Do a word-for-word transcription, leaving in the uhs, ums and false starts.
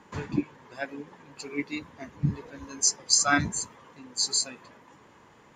making the value, integrity and independence of science in society.